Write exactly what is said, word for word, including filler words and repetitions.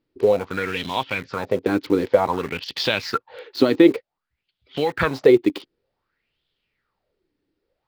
going with the Notre Dame offense, and I think that's where they found a little bit of success. So, so I think for Penn State, the